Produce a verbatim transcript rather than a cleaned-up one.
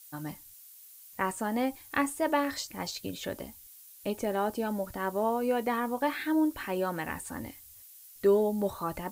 نامه. رسانه از سه بخش تشکیل شده. اطلاعات یا محتوا یا در واقع همون پیام رسانه. دو، مخاطب